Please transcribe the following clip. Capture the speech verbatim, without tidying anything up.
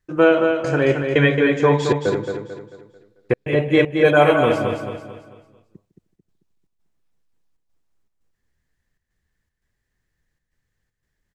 Mesela et yemekleri çok seviyorum. Et yemekleri aramazsın.